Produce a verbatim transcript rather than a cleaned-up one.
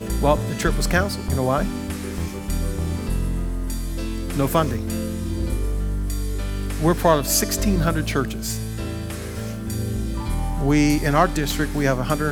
Well, the trip was canceled. You know why? No funding. We're part of sixteen hundred churches. We, in our district, we have one hundred